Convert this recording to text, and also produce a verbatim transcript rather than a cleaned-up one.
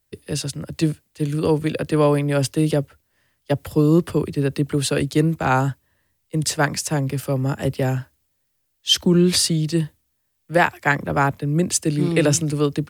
Altså sådan, og det, det lyder jo vildt, og det var jo egentlig også det, jeg, jeg prøvede på i det der. Det blev så igen bare en tvangstanke for mig, at jeg skulle sige det, hver gang der var den mindste lille, mm. eller sådan, du ved, det,